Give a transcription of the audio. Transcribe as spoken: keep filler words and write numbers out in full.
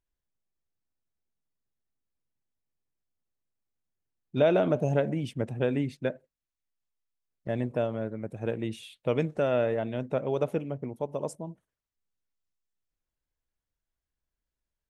لا لا، ما تحرقليش ما تحرقليش، لا. يعني انت ما, ما تحرقليش. طب انت، يعني انت هو ده فيلمك المفضل اصلا؟